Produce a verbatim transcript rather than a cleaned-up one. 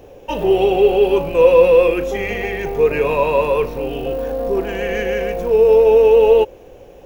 Холодно чи пряжу придет.